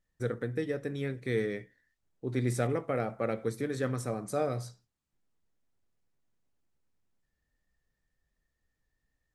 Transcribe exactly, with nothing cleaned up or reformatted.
De repente ya tenían que utilizarla para, para cuestiones ya más avanzadas.